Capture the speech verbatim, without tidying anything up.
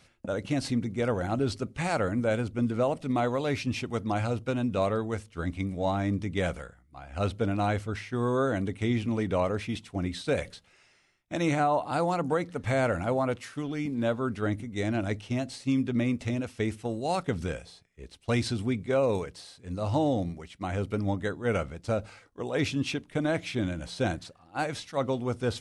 that I can't seem to get around is the pattern that has been developed in my relationship with my husband and daughter with drinking wine together. My husband and I for sure, and occasionally daughter, she's twenty-six. Anyhow, I want to break the pattern. I want to truly never drink again, and I can't seem to maintain a faithful walk of this. It's places we go. It's in the home, which my husband won't get rid of. It's a relationship connection, in a sense. I've struggled with this